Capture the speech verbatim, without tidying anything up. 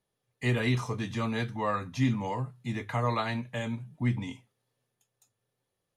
Era hijo de John Edward Gilmore y de Caroline M. Whitney.